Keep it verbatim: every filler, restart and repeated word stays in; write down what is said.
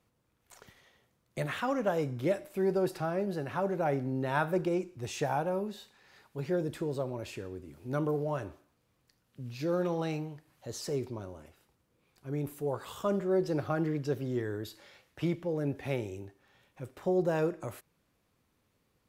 And how did I get through those times, and how did I navigate the shadows? Well, here are the tools I want to share with you. Number one, journaling has saved my life. I mean, for hundreds and hundreds of years, people in pain have pulled out a